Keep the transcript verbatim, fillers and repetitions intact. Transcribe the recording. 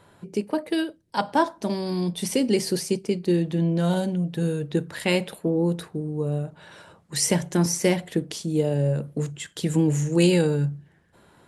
C'était quoique, à part dans, tu sais, les sociétés de, de nonnes ou de, de prêtres ou autres, ou, euh, ou certains cercles qui, euh, où tu- qui vont vouer. euh,